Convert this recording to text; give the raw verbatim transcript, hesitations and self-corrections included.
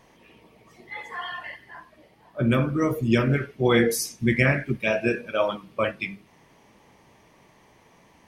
A number of younger poets began to gather around Bunting.